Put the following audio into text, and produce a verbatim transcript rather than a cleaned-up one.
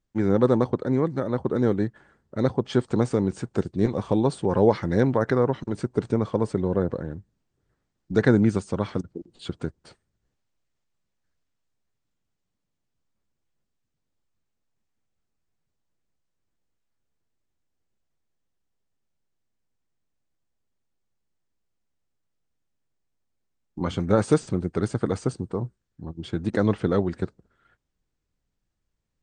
اذا انا بدل ما اخد انيوال، لا انا اخد انيوال ايه، انا اخد شيفت مثلا من ستة ل اتنين، اخلص واروح انام، وبعد كده اروح من ستة ل اتنين اخلص اللي ورايا بقى يعني. ده كان الميزه الصراحه اللي في الشيفتات. ما عشان ده اسسمنت، انت لسه في الاسسمنت اهو، ما- مش هيديك انول في الاول كده.